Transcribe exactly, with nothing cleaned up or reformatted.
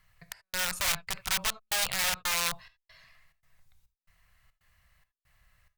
sa napríklad robotmi alebo